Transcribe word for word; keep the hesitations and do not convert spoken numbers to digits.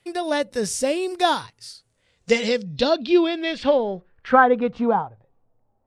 to let the same guys that have dug you in this hole try to get you out of it.